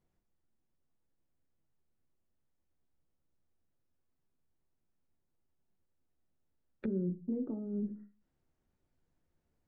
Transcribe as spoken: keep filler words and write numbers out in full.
Ừ, mấy con